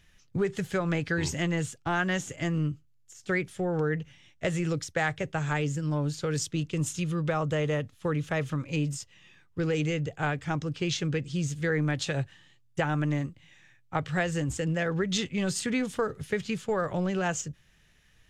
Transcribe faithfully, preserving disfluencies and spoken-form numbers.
with the filmmakers mm. and as honest and straightforward as he looks back at the highs and lows, so to speak. And Steve Rubell died at forty-five from AIDS-related uh, complication, but he's very much a dominant uh, presence. And the original, you know, Studio fifty-four only lasted